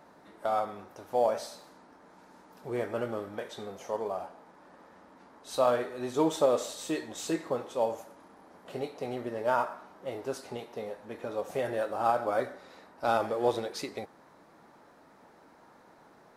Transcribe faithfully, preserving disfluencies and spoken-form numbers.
um, device where minimum and maximum throttle are. So there's also a certain sequence of connecting everything up and disconnecting it, because I found out the hard way um, it wasn't accepting